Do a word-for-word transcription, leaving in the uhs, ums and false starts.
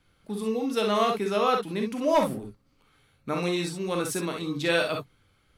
kuzungumza na wake za watu ni mtu mwovu. Na Mwenyezi Mungu anasema injaa